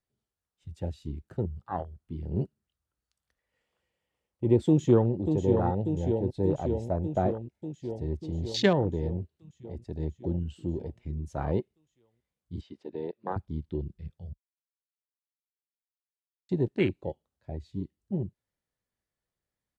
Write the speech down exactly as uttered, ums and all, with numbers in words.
实在是囥后边。伫历史上有一个人名叫做亚历山大，是一个真少年的一个军事的天才，伊是一个马其顿的王。这个帝国开始，嗯，